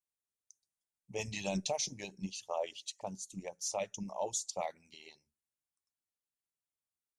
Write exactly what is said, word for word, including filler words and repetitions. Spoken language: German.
Wenn dir dein Taschengeld nicht reicht, kannst du ja Zeitung austragen gehen.